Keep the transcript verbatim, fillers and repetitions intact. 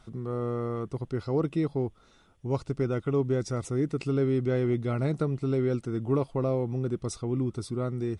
ته پیښور کې خو وخت پیدا کړو بیا چار سوي ته تللې بیا یو غاڼې تم تللې ویل ته ګوړه خوړه او موږ د پسخولو تصویران دي